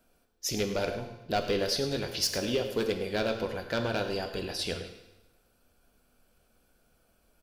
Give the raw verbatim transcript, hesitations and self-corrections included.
Sin embargo, la apelación de la Fiscalía fue denegada por la Cámara de Apelación.